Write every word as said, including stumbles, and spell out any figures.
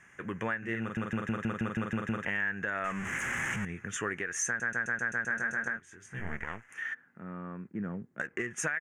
it would blend in with, and um, you can sort of get a sense. There we go. Um, you know, it's actually